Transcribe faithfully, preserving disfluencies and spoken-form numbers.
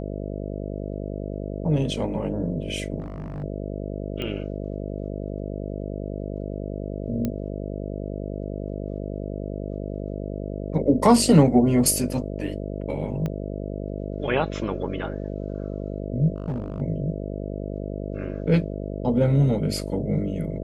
種じゃないんでしょう。うん。お菓子のゴミを捨てたって言った？おやつのゴミだね。ん？ゴミ？うん。え、食べ物ですか、ゴミを。